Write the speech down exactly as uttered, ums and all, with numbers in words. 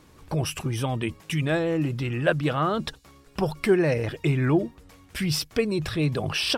construisant des tunnels et des labyrinthes pour que l'air et l'eau puissent pénétrer dans chaque